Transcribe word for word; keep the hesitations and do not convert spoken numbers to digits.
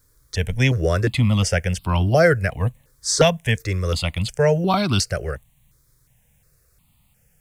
typically one to two milliseconds for a wired network, sub fifteen milliseconds for a wireless network.